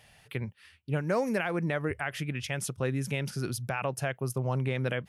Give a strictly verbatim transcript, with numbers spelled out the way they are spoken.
And, you know, knowing that I would never actually get a chance to play these games because it was BattleTech was the one game that I